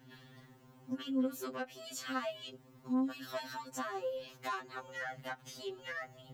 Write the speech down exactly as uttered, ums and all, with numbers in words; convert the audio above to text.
มินรู้สึกว่าพี่ชัยไม่ค่อยเข้าใจการทำงานกับทีมงานนี้